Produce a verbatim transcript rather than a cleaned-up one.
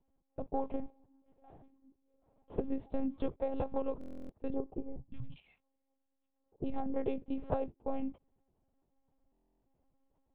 supported resistance जो पहला follow जो कि है three hundred eighty five point